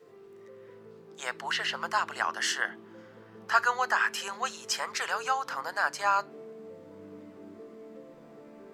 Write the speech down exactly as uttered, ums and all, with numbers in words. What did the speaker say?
也不是什么大不了的事。他跟我打听我以前治疗腰疼的那家